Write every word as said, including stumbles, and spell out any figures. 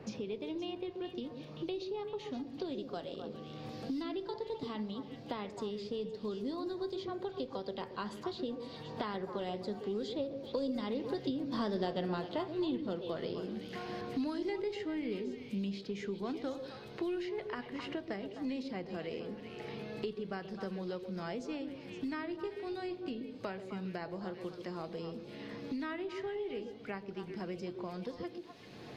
ছেলেদের মেয়েদের প্রতি বেশি আকর্ষণ তৈরি করে। নারী কতটা ধার্মিক, তার চেয়ে সে ধর্মীয় অনুভূতি সম্পর্কে কতটা আস্থাশীল, তার উপর একজন পুরুষের ওই নারীর প্রতি ভালো লাগার মাত্রা নির্ভর করে। মহিলাদের শরীরের মিষ্টি সুগন্ধ পুরুষের আকৃষ্টতায় নেশায় ধরে। এটি বাধ্যতামূলক নয় যে নারীকে কোনো একটি পারফিউম ব্যবহার করতে হবে। নারীর শরীরে প্রাকৃতিকভাবে যে গন্ধ থাকে